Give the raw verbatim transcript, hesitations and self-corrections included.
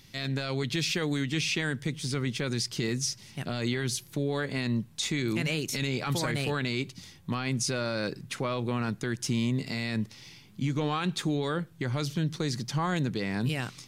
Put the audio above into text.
And uh, we're just show, we were just sharing pictures of each other's kids. Yep. Uh, yours four and two. And eight. And eight. I'm four sorry, and four and eight. Mine's uh, twelve going on thirteen. And you go on tour. Your husband plays guitar in the band. Yeah.